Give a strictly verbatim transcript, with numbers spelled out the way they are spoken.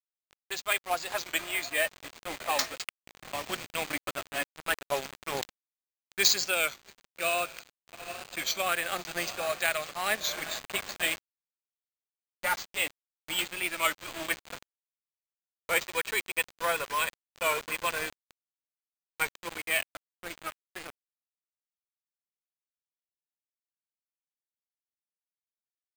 This vaporizer hasn't been used yet, it's still cold, but I wouldn't normally put that there to make a hole in the floor. This is the guard to slide in underneath our Dadon hives, which keeps the gas in. We usually leave them open all winter. Basically we're treating it to Dolomite, so we want to make sure we get treatment up to